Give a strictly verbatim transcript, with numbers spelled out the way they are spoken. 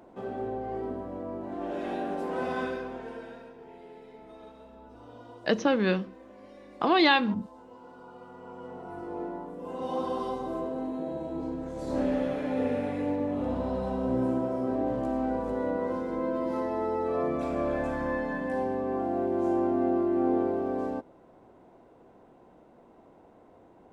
E tabii. Ama yani